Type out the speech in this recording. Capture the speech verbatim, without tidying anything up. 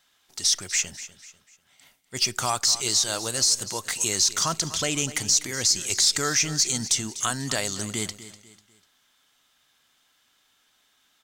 description. Richard Cox is uh, with us. The book is Contemplating Conspiracy, Excursions into Undiluted